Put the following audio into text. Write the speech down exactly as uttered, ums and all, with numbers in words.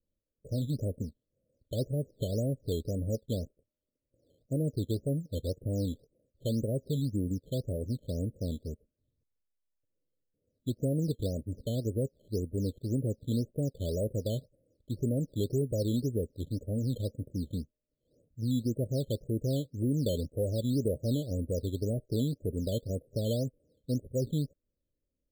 Krankenkassen. Beitragszahler Völkern Hauptjagd. Ein Artikel von Edward Times vom dreizehnten Juli zweitausendzweiundzwanzig. Mit seinem geplanten Spargesetz will Bundesgesundheitsminister Karl Lauterbach die Finanzlücke bei den gesetzlichen Krankenkassen schließen. Die G K V-Vertreter sehen bei dem Vorhaben jedoch eine einseitige Belastung für den Beitragszahler und sprechen